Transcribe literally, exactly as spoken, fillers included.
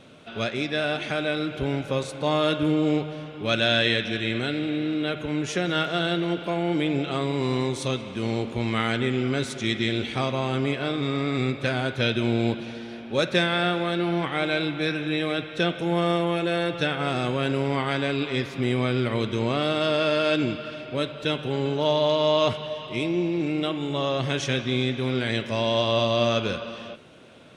وإذا حللتم فاصطادوا ولا يجرمنكم شنآن قوم أن صدوكم عن المسجد الحرام أن تعتدوا وتعاونوا على البر والتقوى ولا تعاونوا على الإثم والعدوان واتقوا الله إن الله شديد العقاب.